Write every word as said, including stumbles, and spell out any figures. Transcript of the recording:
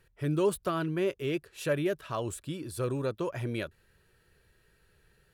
ہندوستان میں ایک شریعت ہاؤس کی ضرورت و اہمیت